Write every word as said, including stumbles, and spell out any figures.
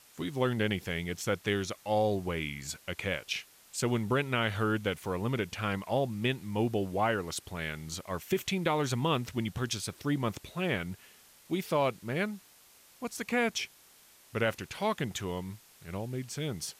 If we've learned anything, it's that there's always a catch. So when Brent and I heard that for a limited time, all Mint Mobile wireless plans are fifteen dollars a month when you purchase a three-month plan, we thought, man, what's the catch? But after talking to him, it all made sense.